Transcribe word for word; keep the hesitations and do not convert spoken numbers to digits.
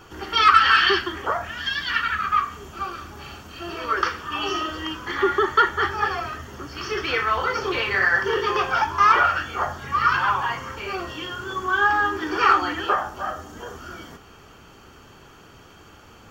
She should be a roller skater. I skate. You the one.